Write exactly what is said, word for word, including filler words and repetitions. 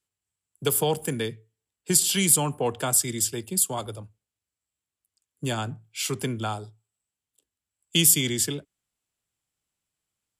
The ഫോർത്തിൻ്റെ history zone podcast സീരീസിലേക്ക് സ്വാഗതം. ഞാൻ ശ്രുതിൻ ലാൽ. ഈ സീരീസിൽ